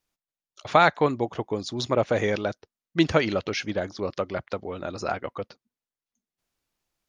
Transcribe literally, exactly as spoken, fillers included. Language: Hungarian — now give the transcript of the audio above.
A fákon, bokrokon zúzmara fehér lett, mintha illatos virágzóatag lepte volna el az ágakat.